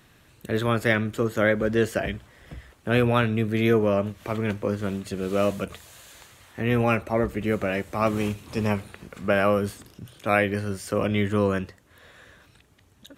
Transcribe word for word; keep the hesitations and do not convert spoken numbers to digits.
I just want to say I'm so sorry about this side. Now you want a new video, well, I'm probably gonna post on YouTube as well, but I didn't want a pop-up video, but I probably didn't have, but I was sorry, this was so unusual, and